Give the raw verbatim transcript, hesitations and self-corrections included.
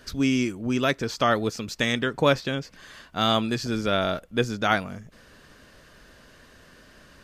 We we like to start with some standard questions. Um, this is uh this is Dylan.